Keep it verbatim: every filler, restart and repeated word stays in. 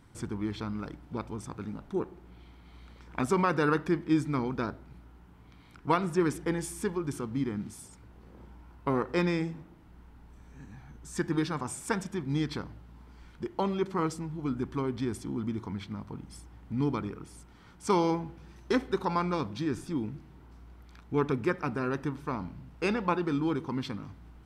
situation like what was happening at Port. And so my directive is now that once there is any civil disobedience or any situation of a sensitive nature, the only person who will deploy G S U will be the Commissioner of Police, nobody else. So if the commander of G S U were to get a directive from anybody below the commissioner